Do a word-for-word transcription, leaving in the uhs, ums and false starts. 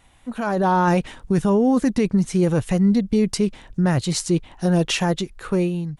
cried I, with all the dignity of offended beauty, majesty, and her tragic queen.